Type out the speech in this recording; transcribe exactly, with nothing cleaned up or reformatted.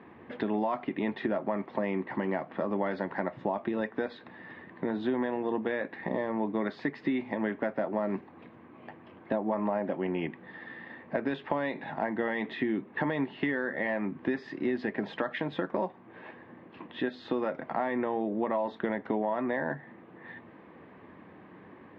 to lock it into that one plane coming up. Otherwise I'm kind of floppy like this. I'm going to zoom in a little bit and we'll go to sixty, and we've got that one that one line that we need. At this point I'm going to come in here, and this is a construction circle, just so that I know what all's going to go on there.